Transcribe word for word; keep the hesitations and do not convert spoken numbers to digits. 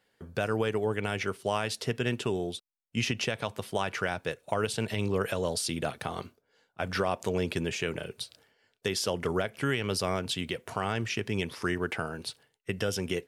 A better way to organize your flies, tippet, and tools, you should check out the Fly Trap at artisan angler L L C dot com. I've dropped the link in the show notes. They sell direct through Amazon, so you get prime shipping and free returns. It doesn't get